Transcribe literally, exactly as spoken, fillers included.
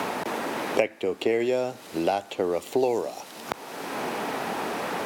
Pectocarya lateriflora.